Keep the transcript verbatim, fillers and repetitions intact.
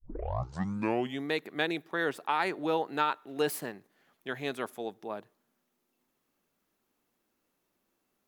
No, you make many prayers. I will not listen. Your hands are full of blood.